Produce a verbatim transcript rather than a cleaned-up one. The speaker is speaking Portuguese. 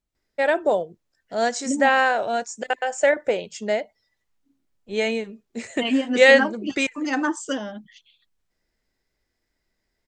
Era bom. Antes Não, da, antes da serpente, né? E aí, é, e e você aí, não queria pi- comer a maçã.